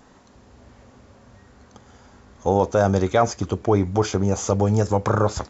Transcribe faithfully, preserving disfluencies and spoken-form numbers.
о ты американский тупой и больше меня с собой нет вопросов